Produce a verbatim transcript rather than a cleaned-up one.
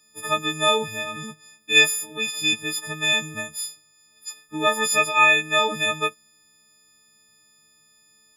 Because we know him, if we keep his commandments. Whoever says I know him